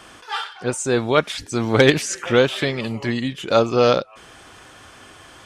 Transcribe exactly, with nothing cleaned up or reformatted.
As they watched the waves crashing into each other,